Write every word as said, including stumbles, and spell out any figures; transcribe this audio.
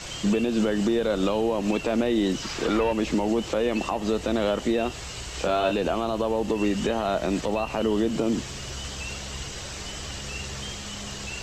بنسبة كبيرة اللي هو متميز، اللي هو مش موجود في اي محافظة تانية غير فيها. فللأمانة ده برضه بيديها انطباع حلو جدا.